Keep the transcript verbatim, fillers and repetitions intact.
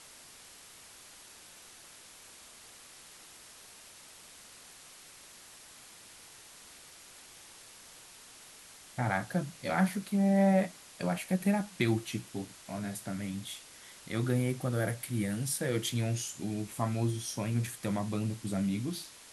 Caraca, eu acho que é, eu acho que é terapêutico, honestamente. Eu ganhei quando eu era criança, eu tinha um s- o famoso sonho de ter uma banda com os amigos.